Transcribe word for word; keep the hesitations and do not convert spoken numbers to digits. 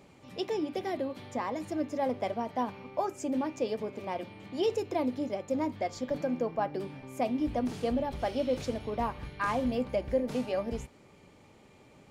ఇక ఇతగాడు చాలా సంవత్సరాల తర్వాత ఓ సినిమా చేయబోతున్నారు. ఈ చిత్రానికి రచన, దర్శకత్వంతో పాటు సంగీతం, కెమెరా పర్యవేక్షణ కూడా ఆయనే దగ్గరుండి వ్యవహరిస్తారు.